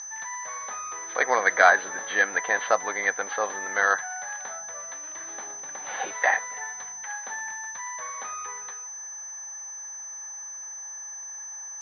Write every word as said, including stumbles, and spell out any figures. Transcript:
It's like one of the guys at the gym that can't stop looking at themselves in the mirror. I hate that.